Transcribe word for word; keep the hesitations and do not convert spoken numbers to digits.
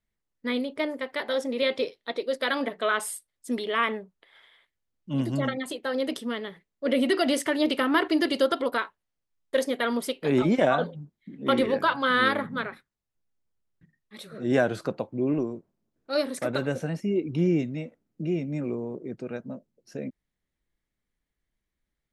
Nah, ini kan kakak tahu sendiri adik adikku sekarang udah kelas sembilan. Itu cara Mhm. ngasih taunya itu gimana? Udah gitu kok dia sekalinya di kamar pintu ditutup loh, Kak. Terus nyetel musik Eh, atau Iya, kalau kalau iya, dibuka iya. marah-marah. Aduh. Iya harus ketok dulu. Oh, ya harus Pada ketok. dasarnya sih gini, gini loh itu Retno. Saya